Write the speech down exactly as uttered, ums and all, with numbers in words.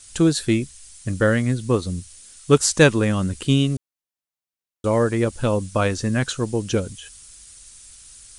to his feet and baring his bosom, looked steadily on the keen gaze already upheld by his inexorable judge.